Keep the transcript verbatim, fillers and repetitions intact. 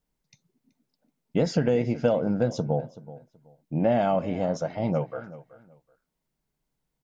Yesterday he felt invincible. Now he has a hangover.